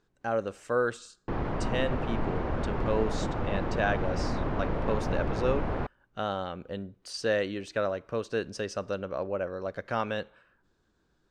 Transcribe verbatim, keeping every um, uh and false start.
out of the first ten people to post and tag us, like post the episode, um, and say, you just gotta like post it and say something about whatever, like a comment